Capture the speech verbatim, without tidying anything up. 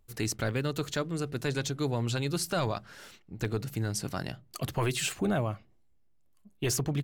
w tej sprawie, no to chciałbym zapytać, dlaczego Łomża nie dostała tego dofinansowania? Odpowiedź już wpłynęła. Jest opublikowana